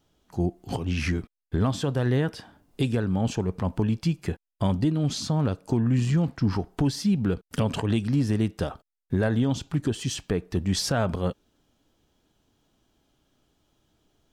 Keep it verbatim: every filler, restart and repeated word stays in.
religieux. Lanceur d'alerte également sur le plan politique, en dénonçant la collusion toujours possible entre l'Église et l'État, l'alliance plus que suspecte du sabre